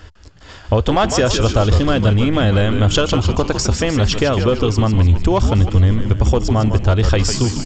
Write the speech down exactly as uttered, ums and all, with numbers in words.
האוטומציה של התהליכים הידניים האלה מאפשרת למחלקות הכספים להשקיע הרבה יותר זמן בניתוח הנתונים ופחות זמן בתהליך האיסוף